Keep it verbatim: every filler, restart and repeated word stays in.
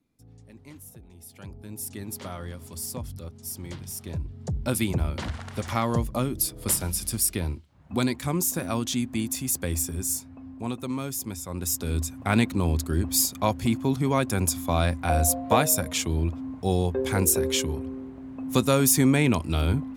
An instantly strengthened skin's barrier for softer, smoother skin. Aveeno, the power of oat for sensitive skin. When it comes to L G B T spaces, one of the most misunderstood and ignored groups are people who identify as bisexual or pansexual. For those who may not know,